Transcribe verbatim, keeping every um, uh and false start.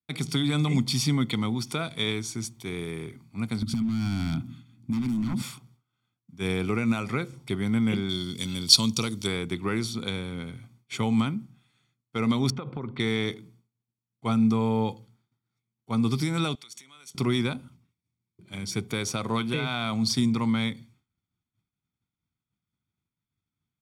que estoy oyendo sí. muchísimo y que me gusta es este una canción que se llama Never Enough de Loren Allred, que viene en el, en el soundtrack de The Greatest eh, Showman. Pero me gusta porque cuando, cuando tú tienes la autoestima destruida, eh, se te desarrolla sí. un síndrome